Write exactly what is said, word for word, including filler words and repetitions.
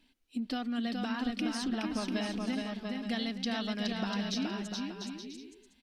Intorno alle barche, sull'acqua verde, galleggiavano erbaggi